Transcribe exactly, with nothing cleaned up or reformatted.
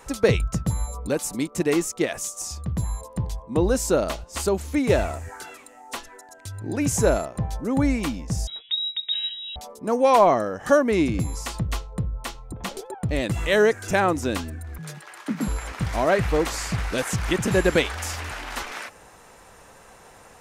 Debate. Let's meet today's guests. Melissa Sophia, Lisa Ruiz, Nawar Hermes, and Eric Townsend. All right, folks, let's get to the debate.